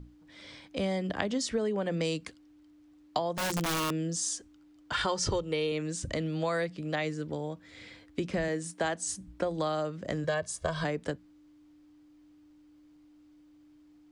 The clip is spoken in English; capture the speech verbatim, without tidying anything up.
And I just really want to make all these names household names and more recognizable, because that's the love and that's the hype that